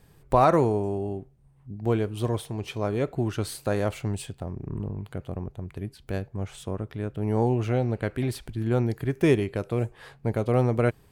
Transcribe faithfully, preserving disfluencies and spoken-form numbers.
пару более взрослому человеку, уже состоявшемуся, там, ну, которому там тридцать пять, может, сорок лет, у него уже накопились определенные критерии, которые, на которые он обращает.